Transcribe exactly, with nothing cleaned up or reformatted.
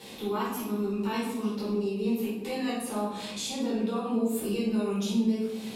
sytuacji, powiem Państwu, że to mniej więcej tyle, co siedem domów jednorodzinnych